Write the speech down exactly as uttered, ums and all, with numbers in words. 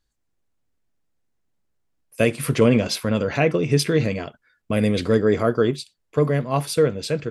Thank you for joining us for another Hagley History Hangout. My name is Gregory Hargreaves, Program Officer in the Center